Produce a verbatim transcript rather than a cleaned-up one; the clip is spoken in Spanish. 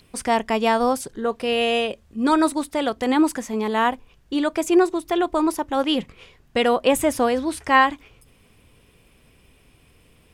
quedar callados, lo que no nos guste lo tenemos que señalar y lo que sí nos guste lo podemos aplaudir. Pero es eso, es buscar